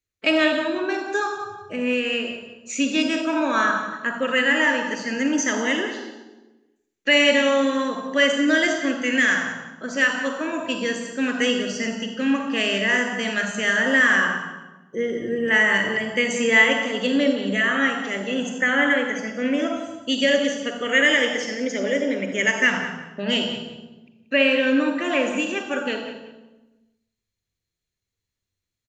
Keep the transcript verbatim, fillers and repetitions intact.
En algún momento, eh, sí llegué como a a correr a la habitación de mis abuelos, pero, pues, no les conté nada. O sea, fue como que yo s como te digo, sentí como que era demasiada la la la intensidad de que alguien me miraba y que alguien estaba en la habitación conmigo, y yo lo que hice fue correr a la habitación de mis abuelos y me metí a la cama con ellos. Pero nunca les dije porque